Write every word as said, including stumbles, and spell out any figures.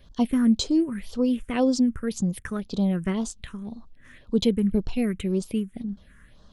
I found two or three thousand persons collected in a vast hall, which had been prepared to receive them.